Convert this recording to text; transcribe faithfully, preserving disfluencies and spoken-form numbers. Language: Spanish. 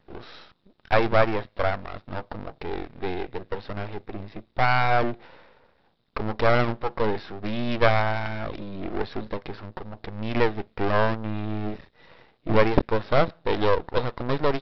pues hay varias tramas, ¿no? Como que de, del personaje principal, como que hablan un poco de su vida y resulta que son como que miles de clones y varias cosas, pero, o sea, como es la